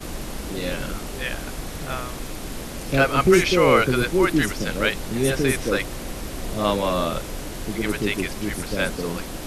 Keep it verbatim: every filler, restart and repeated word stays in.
Yeah. Yeah. Um, yeah I'm, I'm pretty sure, because it's forty-three percent, right? And let's say it's like, um, uh, give or take it's three percent, so like